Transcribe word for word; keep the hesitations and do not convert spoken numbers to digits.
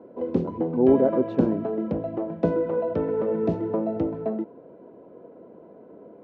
So he pulled at the chain.